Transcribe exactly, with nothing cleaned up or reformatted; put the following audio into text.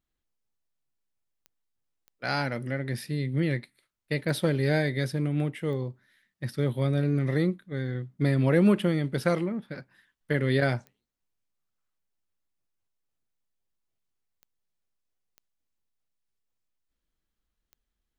Claro, claro que sí. Mira, qué, qué casualidad de que hace no mucho estuve jugando en el Ring. Eh, me demoré mucho en empezarlo, pero ya.